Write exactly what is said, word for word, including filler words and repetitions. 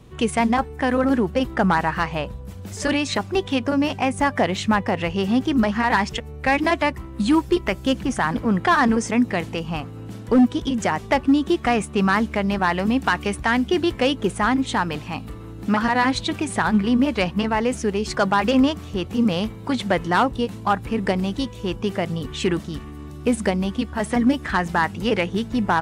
किसान अब करोड़ों रुपए कमा रहा है। सुरेश अपने खेतों में ऐसा करिश्मा कर रहे हैं कि महाराष्ट्र, कर्नाटक, यूपी तक के किसान उनका अनुसरण करते हैं। उनकी इजाद तकनीकी का इस्तेमाल करने वालों में पाकिस्तान के भी कई किसान शामिल हैं। महाराष्ट्र के सांगली में रहने वाले सुरेश कबाडे ने खेती में कुछ बदलाव किए और फिर गन्ने की खेती करनी शुरू की। इस गन्ने की फसल में खास बात ये रही कि